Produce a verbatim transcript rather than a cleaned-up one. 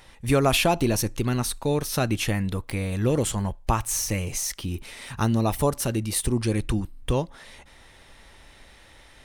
Vi ho lasciati la settimana scorsa dicendo che loro sono pazzeschi, hanno la forza di distruggere tutto.